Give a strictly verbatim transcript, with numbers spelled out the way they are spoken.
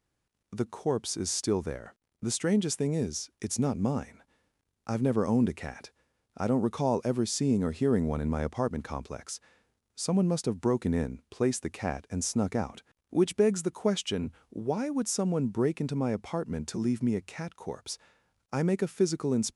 The corpse is still there. The strangest thing is, it's not mine. I've never owned a cat. I don't recall ever seeing or hearing one in my apartment complex. Someone must have broken in, placed the cat, and snuck out. Which begs the question, why would someone break into my apartment to leave me a cat corpse? I make a physical inspection.